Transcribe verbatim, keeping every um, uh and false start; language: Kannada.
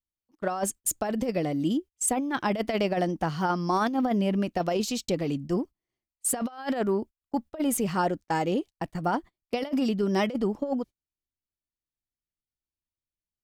ಕ್ರಾಸ್ ಸ್ಪರ್ಧೆಗಳಲ್ಲಿ ಸಣ್ಣ ಅಡೆತಡೆಗಳಂತಹ ಮಾನವ ನಿರ್ಮಿತ ವೈಶಿಷ್ಟ್ಯಗಳಿದ್ದು, ಸವಾರರು ಕುಪ್ಪಳಿಸಿ ಹಾರುತ್ತಾರೆ ಅಥವಾ ಕೆಳಗಿಳಿದು ನಡೆದು ಹೋಗುತ್ತಾರೆ.